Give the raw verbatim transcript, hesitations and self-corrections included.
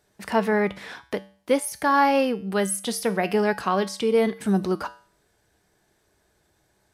I've covered, but this guy was just a regular college student from a blue collar